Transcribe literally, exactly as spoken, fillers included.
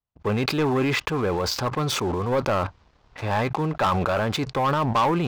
कंपनीतले वरिश्ठ वेवस्थापन सोडून वता हें आयकून कामगारांची तोंडां बावलीं.